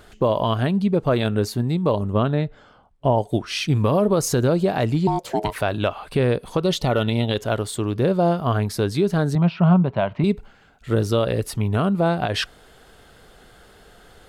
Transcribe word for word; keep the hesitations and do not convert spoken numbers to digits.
با آهنگی به پایان رسوندیم با عنوان آغوش، این بار با صدای علی فلاح که خودش ترانه این قطعه رو سروده و آهنگسازی و تنظیمش رو هم به ترتیب رضا اطمینان و اشک